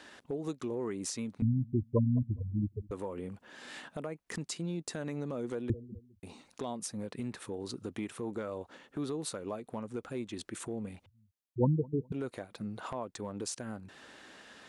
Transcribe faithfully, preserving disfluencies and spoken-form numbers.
All the glory seemed to the volume, and I continued turning them over, glancing at intervals at the beautiful girl, who was also like one of the pages before me. Wonderful to look at and hard to understand.